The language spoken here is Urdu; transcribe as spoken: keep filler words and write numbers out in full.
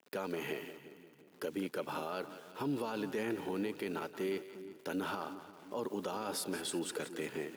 کامیں ہیں۔ کبھی کبھار ہم والدین ہونے کے ناطے تنہا اور اداس محسوس کرتے ہیں۔